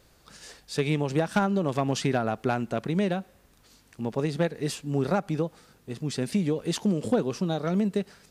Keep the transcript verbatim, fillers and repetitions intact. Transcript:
Seguimos viajando, nos vamos a ir a la planta primera. Como podéis ver, es muy rápido, es muy sencillo, es como un juego, es una realmente